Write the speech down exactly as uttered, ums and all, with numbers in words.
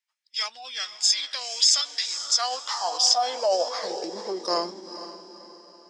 有冇人知道新田州頭西路係點去㗎？